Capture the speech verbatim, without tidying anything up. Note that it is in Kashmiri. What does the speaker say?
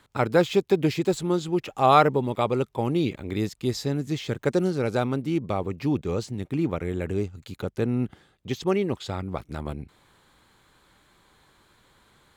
ارداہ شیتھ تہٕ دُشیٖتھ تھَس منٛز وُچھ آر بمقابلہ کونی انگریز کیسن زِ شرکتن ہٕنٛز رضامندی باووٚجوٗد ٲس نکٔلی ورٲے لڑٲے حٔقیٖقتن جسمٲنی نۄقصان واتناوان۔